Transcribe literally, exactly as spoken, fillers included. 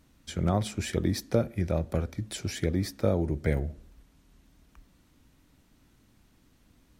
Nacionalsocialista i del Partit Socialista Europeu.